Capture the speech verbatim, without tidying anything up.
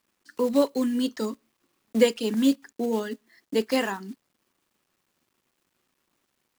hubo un mito de que Mick Wall de Kerrang!